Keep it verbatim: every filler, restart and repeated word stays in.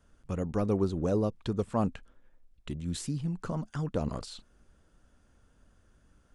but her brother was well up to the front. Did you see him come out on us?"